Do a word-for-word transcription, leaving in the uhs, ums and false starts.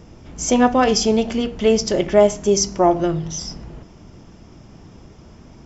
Singapore is uniquely placed to address these problems